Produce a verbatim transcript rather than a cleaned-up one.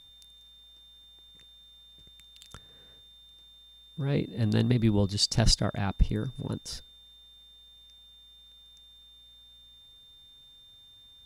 Right, and then maybe we'll just test our app here once.